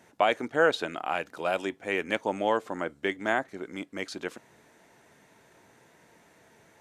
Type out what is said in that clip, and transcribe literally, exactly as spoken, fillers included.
By comparison, I'd gladly pay a nickel more for my Big Mac if it me- makes a difference.